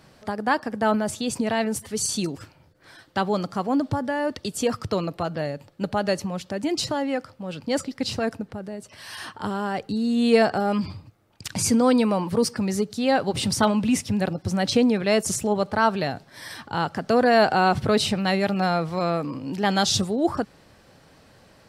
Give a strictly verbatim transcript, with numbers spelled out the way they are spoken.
Тогда, когда у нас есть неравенство сил, того, на кого нападают, и тех, кто нападает. Нападать может один человек, может несколько человек нападать. И синонимом в русском языке, в общем, самым близким, наверное, по значению является слово «травля», которое, впрочем, наверное, в, для нашего уха